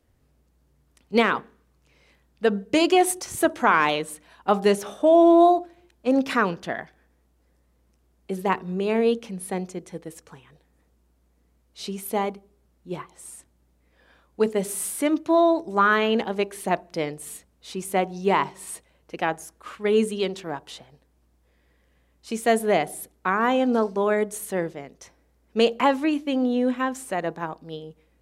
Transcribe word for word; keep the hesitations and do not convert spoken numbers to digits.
Now, the biggest surprise of this whole encounter is that Mary consented to this plan. She said yes. With a simple line of acceptance, she said yes to God's crazy interruption. She says this, "I am the Lord's servant. May everything you have said about me